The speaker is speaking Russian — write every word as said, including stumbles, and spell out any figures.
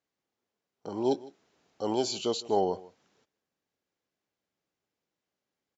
а мне сейчас снова